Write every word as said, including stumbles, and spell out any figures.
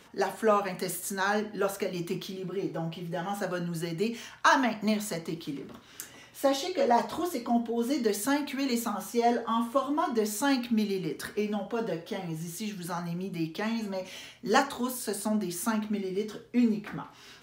la flore intestinale lorsqu'elle est équilibrée. Donc, évidemment, ça va nous aider à maintenir cet équilibre. Sachez que la trousse est composée de cinq huiles essentielles en format de cinq millilitres et non pas de quinze. Ici, je vous en ai mis des quinze, mais la trousse, ce sont des cinq millilitres uniquement.